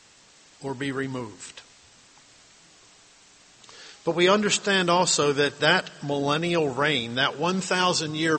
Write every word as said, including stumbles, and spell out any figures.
or be removed. But we understand also that that millennial reign, that one thousand year